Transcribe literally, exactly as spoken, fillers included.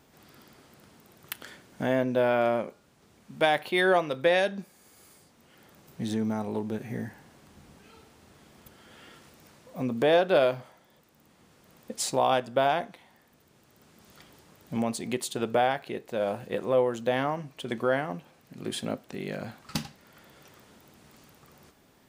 And uh, back here on the bed, let me zoom out a little bit here. On the bed, uh, it slides back, and once it gets to the back, it uh, it lowers down to the ground. Loosen up the uh,